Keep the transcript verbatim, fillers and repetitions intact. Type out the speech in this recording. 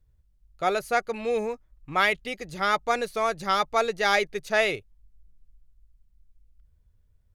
कलशक मुँह माटिक झाँपनसँ झाँपल जाइत छै।